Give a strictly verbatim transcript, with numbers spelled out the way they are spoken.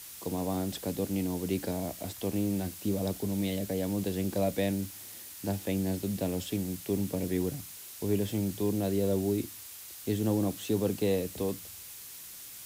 com abans, que tornin a obrir, que es tornin a activar l'economia, ja que hi ha molta gent que depèn de feines de l'oci nocturn per viure. Obrir l'oci nocturn a dia d'avui és una bona opció perquè tot